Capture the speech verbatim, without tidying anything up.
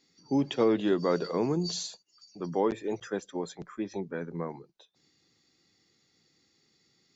Who told you about the omens? The boy's interest was increasing by the moment.